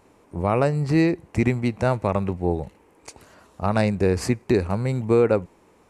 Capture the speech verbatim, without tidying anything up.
வளைஞ்சு திரும்பி தான் பறந்து போகும். ஆனால் இந்த சிட்டு ஹம்மிங் பேர்டை